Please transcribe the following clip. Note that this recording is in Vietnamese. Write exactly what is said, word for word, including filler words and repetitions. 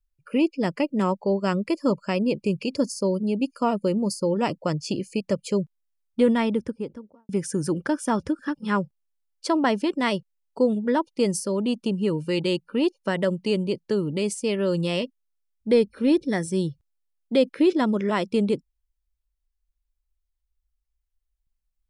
Grid là cách nó cố gắng kết hợp khái niệm tiền kỹ thuật số như Bitcoin với một số loại quản trị phi tập trung. Điều này được thực hiện thông qua việc sử dụng các giao thức khác nhau. Trong bài viết này, cùng blog tiền số đi tìm hiểu về Decred và đồng tiền điện tử đê xê rờ nhé. Decred là gì? Decred là một loại tiền điện